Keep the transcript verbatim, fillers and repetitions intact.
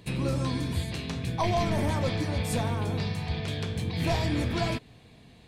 blues. I wanna have a good time. Then you break